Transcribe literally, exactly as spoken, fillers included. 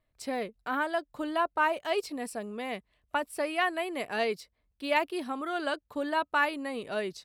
छै, अहाँ लग खुल्ला पाइ अछि ने सङ्गमे, पचसैया नहि ने अछि, किएकी हमरो लग खुल्ला पाइ नहि अछि।